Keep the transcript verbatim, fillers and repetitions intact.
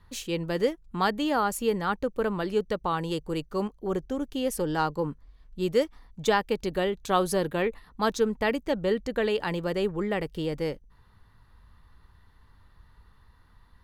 என்பது மத்திய ஆசிய நாட்டுப்புற மல்யுத்த பாணியைக் குறிக்கும் ஒரு துருக்கிய சொல்லாகும், இது ஜாக்கெட்டுகள், ட்ரவுசர்கள் மற்றும் தடித்த பெல்ட்டுகளை அணிவதை உள்ளடக்கியது.